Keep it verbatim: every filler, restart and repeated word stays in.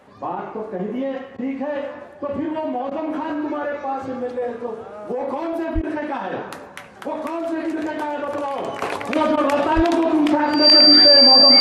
बात तो कह दिए, ठीक है, तो फिर वो मौजम खान तुम्हारे पास मिले तो वो कौन से फिरके का है? वो कौन से फिरके का है बतलाओ? वो जो रतालू को तुम साथ लेकर पीते हैं मौजम